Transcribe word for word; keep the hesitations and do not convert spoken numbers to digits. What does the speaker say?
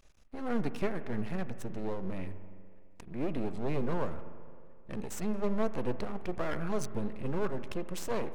He learned the character and habits of the old man, the beauty of Leonora, and the singular method adopted by her husband in order to keep her safe.